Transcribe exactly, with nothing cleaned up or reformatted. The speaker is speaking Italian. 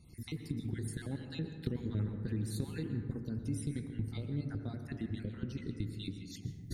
Gli effetti di queste onde trovano per il Sole importantissime conferme da parte dei biologi e dei fisici.